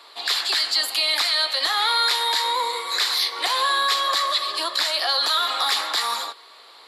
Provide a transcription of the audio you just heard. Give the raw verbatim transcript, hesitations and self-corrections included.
You just can't help it, no, no, you'll play along.